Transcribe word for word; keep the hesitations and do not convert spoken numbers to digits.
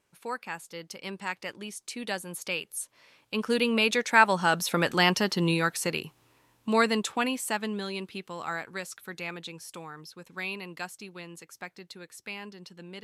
forecasted to impact at least two dozen states, including major travel hubs from Atlanta to New York City. More than twenty-seven million people are at risk for damaging storms, with rain and gusty winds expected to expand into the mid